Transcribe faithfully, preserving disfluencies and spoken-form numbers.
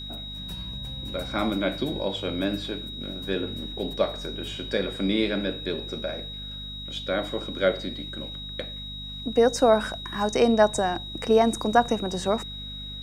Daar gaan we naartoe als we mensen willen contacten. Dus telefoneren met beeld erbij. Dus daarvoor gebruikt u die knop. Ja. Beeldzorg houdt in dat de cliënt contact heeft met de zorg.